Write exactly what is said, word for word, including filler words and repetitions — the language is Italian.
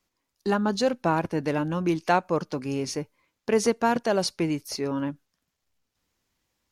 La maggior parte della nobiltà portoghese prese parte alla spedizione.